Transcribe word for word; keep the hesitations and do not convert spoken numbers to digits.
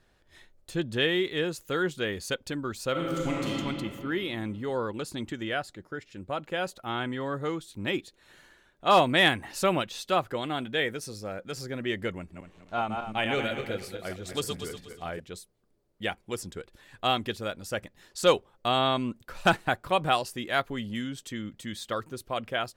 Today is Thursday, September seventh, twenty twenty-three, and you're listening to the Ask a Christian podcast. I'm your host, Nate. Oh man, so much stuff going on today. This is uh, this is going to be a good one. No, no, no. Um, um, I know yeah, that because I just listened to it. I just, yeah, listen to it. Um, get to that in a second. So, um, Clubhouse, the app we use to to start this podcast,